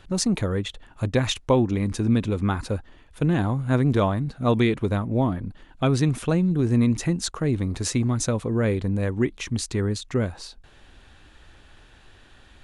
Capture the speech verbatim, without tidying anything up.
Thus encouraged, I dashed boldly into the middle of matter, for now, having dined, albeit without wine, I was inflamed with an intense craving to see myself arrayed in their rich, mysterious dress.